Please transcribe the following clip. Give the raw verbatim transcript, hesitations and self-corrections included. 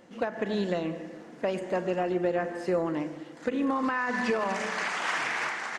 cinque aprile, festa della liberazione. Primo maggio,